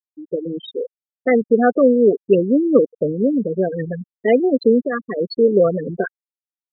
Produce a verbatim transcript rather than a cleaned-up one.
一个历史，但其他动物也应有同样的热爱吧。来练习一下海狮罗南吧。